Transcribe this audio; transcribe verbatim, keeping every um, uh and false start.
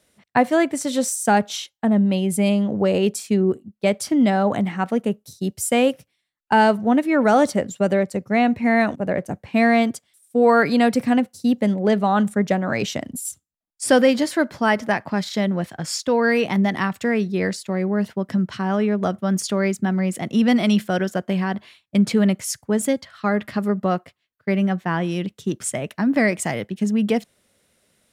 I feel like this is just such an amazing way to get to know and have like a keepsake of one of your relatives, whether it's a grandparent, whether it's a parent, for, you know, to kind of keep and live on for generations. So they just replied to that question with a story. And then after a year, Storyworth will compile your loved one's stories, memories, and even any photos that they had into an exquisite hardcover book, creating a valued keepsake. I'm very excited because we gift